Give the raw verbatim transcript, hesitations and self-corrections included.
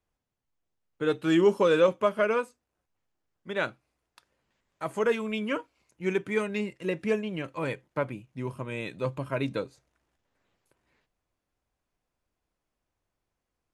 Pero tu dibujo de dos pájaros. Mira, afuera hay un niño. Yo le pido, ni- le pido al niño, oye, papi, dibújame dos pajaritos.